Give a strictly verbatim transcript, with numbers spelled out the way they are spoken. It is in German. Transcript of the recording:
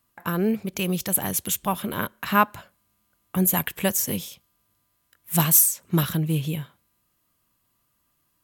an, mit dem ich das alles besprochen habe, und sagt plötzlich: Was machen wir hier?